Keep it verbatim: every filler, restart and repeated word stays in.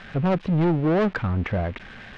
about the new war contract.